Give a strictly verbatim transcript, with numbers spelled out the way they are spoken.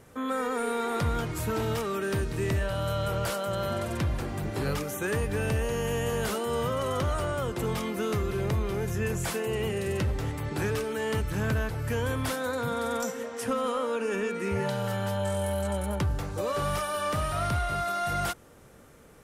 छोड़ दिया जब से गए हो तुम दूर मुझसे, दिल ने धड़कना छोड़ दिया।